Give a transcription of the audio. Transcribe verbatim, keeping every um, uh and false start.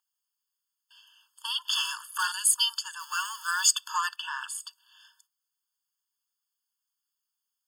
Thank you for listening to the Well-Versed podcast.